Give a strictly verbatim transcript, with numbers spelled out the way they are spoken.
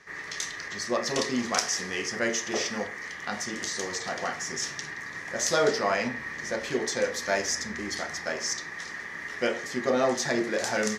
There's lots of beeswax in these. They're very traditional antique restorers type waxes. They're slower drying because they're pure terps based and beeswax based. But if you've got an old table at home